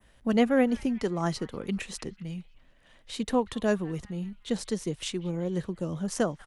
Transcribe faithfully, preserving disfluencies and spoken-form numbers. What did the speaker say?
Whenever anything delighted or interested me, she talked it over with me just as if she were a little girl herself.